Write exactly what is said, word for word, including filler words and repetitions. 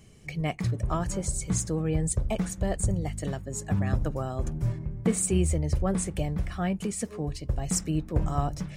Connect with artists, historians, experts and letter lovers around the world. This season is once again kindly supported by Speedball Art,